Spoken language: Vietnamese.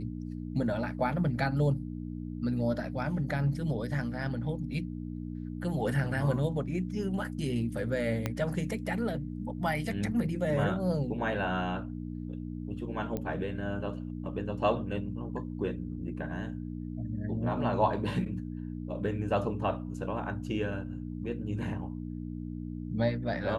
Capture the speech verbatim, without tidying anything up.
mình ở lại quán đó mình canh luôn, mình ngồi tại quán mình canh, cứ mỗi thằng ra mình hốt một ít, cứ mỗi thằng ra mình hốt một ít chứ mắc gì phải về, trong khi chắc chắn là bốc bay chắc ừ. chắn phải đi về mà đúng không? Cũng may là quân chúng công an không phải bên uh, giao ở bên giao thông nên không có quyền gì cả, cũng lắm là gọi bên gọi bên giao thông thật, sau đó ăn chia biết như nào. Vậy vậy là